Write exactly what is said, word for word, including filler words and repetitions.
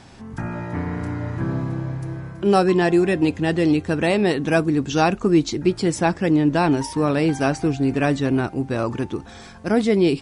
Novinar i urednik nedeljnika Vreme Dragoljub Žarković bit će sahranjen danas u Aleji zaslužnih građana u Beogradu. Rođen je